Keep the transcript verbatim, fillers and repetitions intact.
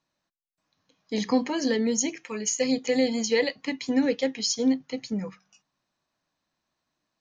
Il compose la musique pour les séries télévisuelles Pépino et Capucine, Pépino.